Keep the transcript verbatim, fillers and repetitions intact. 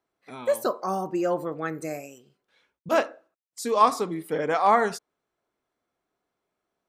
Um, this will all be over one day. But to also be fair, there are